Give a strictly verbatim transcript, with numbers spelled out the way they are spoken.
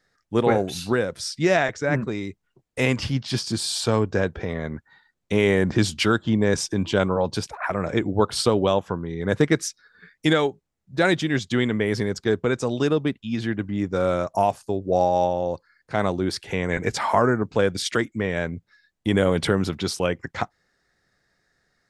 little Whips. riffs. Yeah, exactly. Mm. And he just is so deadpan, and his jerkiness in general, just, I don't know, it works so well for me. And I think it's, you know, Downey Junior is doing amazing. It's good, but it's a little bit easier to be the off the wall kind of loose cannon. It's harder to play the straight man, you know, in terms of just like the